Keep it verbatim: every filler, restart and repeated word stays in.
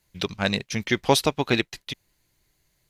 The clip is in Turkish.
Hani çünkü post apokaliptik